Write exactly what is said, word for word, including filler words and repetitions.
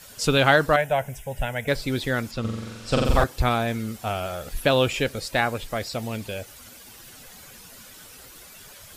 So they hired Brian Dawkins full-time. I guess he was here on some, some part-time uh, fellowship established by someone to